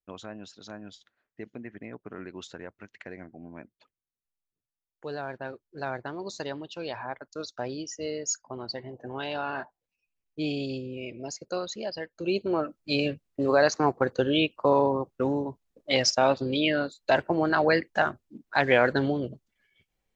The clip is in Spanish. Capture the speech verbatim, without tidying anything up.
dos años, tres años, tiempo indefinido, pero le gustaría practicar en algún momento? Pues la verdad, la verdad me gustaría mucho viajar a otros países, conocer gente nueva y más que todo sí, hacer turismo, ir a lugares como Puerto Rico, Perú, Estados Unidos, dar como una vuelta alrededor del mundo.